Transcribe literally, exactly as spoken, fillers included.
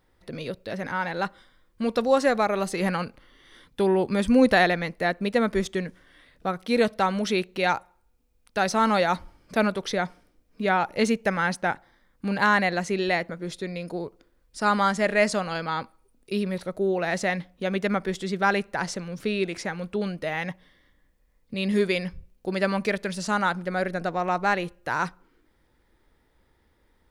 juttuja sen äänellä. Mutta vuosien varrella siihen on tullut myös muita elementtejä, että miten mä pystyn vaikka kirjoittamaan musiikkia tai sanoja, sanotuksia ja esittämään sitä mun äänellä silleen, että mä pystyn niinku saamaan sen resonoimaan ihmiset, jotka kuulee sen, ja miten mä pystyisin välittää sen mun fiiliksen ja mun tunteen niin hyvin, kuin mitä mä oon kirjoittanut sitä sanaa, että mitä mä yritän tavallaan välittää.